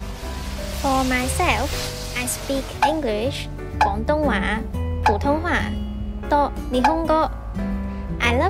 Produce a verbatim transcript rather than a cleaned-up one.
For myself, I speak English, 廣東話、普通話多日本語。I love